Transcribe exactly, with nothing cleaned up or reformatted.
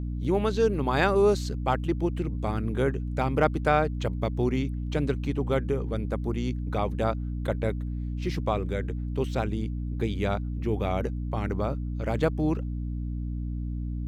یِمو منٛزٕ نمایاں ٲس پاٹلی پُتر، بان گڑھ، تامراپتا، چمپاپوری، چندرکیتو گڑھ، ونتاپوری، گاؤڈا، کٹک، ششوپال گڑھ، توسالی، گیا، جوگاڑ، پانڈوا، راجاپور،